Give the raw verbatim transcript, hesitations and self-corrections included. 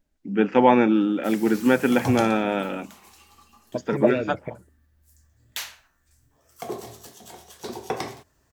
بال- طبعا الالجوريزمات اللي احنا حط مستخدمينها. بالك.